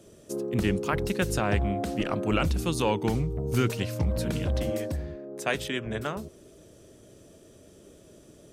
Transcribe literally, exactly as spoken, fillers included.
in dem Praktiker zeigen, wie ambulante Versorgung wirklich funktioniert. Die Zeit steht im Nenner.